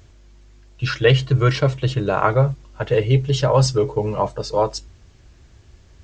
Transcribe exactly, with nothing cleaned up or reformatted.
Die schlechte wirtschaftliche Lage hatte erhebliche Auswirkungen auf das Ortsbild.